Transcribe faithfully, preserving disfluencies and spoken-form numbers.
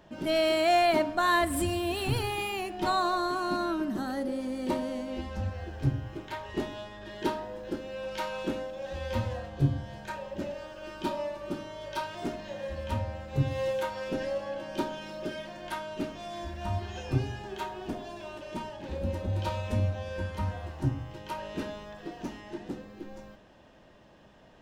ते बाजी कौन हरे